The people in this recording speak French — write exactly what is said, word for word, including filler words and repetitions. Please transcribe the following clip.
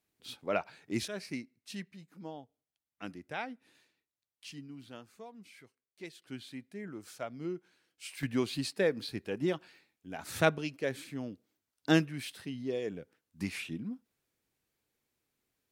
Voilà. Et ça, c'est typiquement un détail qui nous informe sur qu'est-ce que c'était le fameux studio system, c'est-à-dire la fabrication industrielle des films